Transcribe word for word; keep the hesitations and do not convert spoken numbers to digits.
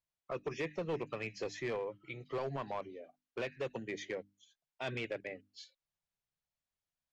El projecte d'urbanització inclou memòria, plec de condicions, amiraments.